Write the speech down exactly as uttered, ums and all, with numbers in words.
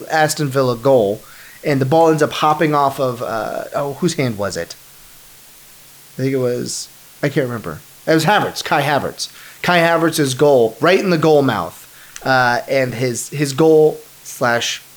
Aston Villa goal, and the ball ends up hopping off of uh, oh whose hand was it? I think it was I can't remember. It was Havertz, Kai Havertz. Kai Havertz's goal right in the goal mouth, uh, and his his goal slash